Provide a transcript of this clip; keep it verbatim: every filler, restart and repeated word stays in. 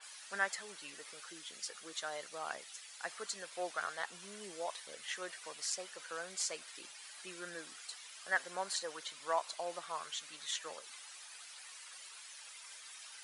When I told you the conclusions at which I had arrived, I put in the foreground that Mimi Watford should, for the sake of her own safety, be removed, and that the monster which had wrought all the harm should be destroyed.